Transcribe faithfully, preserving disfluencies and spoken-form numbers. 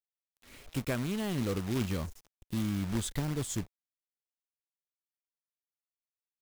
que camina en el orgullo y buscando su